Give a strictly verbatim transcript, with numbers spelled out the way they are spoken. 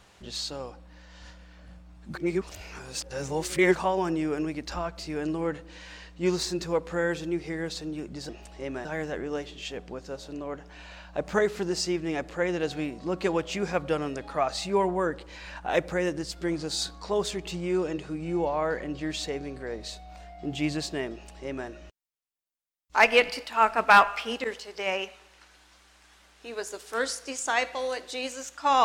Just so you, as a little fear call on you, and we could talk to you. And Lord, you listen to our prayers and you hear us, and you just, amen, desire that relationship with us. And Lord, I pray for this evening. I pray that as we look at what you have done on the cross, your work, I pray that this brings us closer to you and who you are and your saving grace. In Jesus' name, amen. I get to talk about Peter today. He was the first disciple that Jesus called.